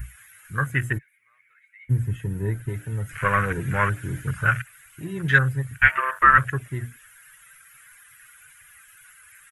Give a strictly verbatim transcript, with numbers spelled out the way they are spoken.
Nasıl hissediyorsun? İyi misin şimdi? Keyfin nasıl falan öyle muhabbet ediyorsun sen. İyiyim canım. Sen çok keyif.